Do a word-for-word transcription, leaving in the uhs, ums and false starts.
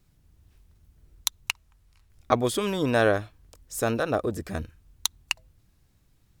Abosom no nyinara, Sanda na odzi kan.